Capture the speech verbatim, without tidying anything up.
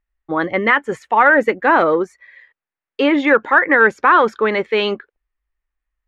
one, and that's as far as it goes. Is your partner or spouse going to think,